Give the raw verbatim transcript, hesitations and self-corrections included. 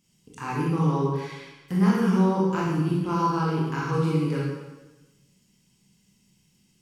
a rymolov navrhol, aby vyplávali a hodili do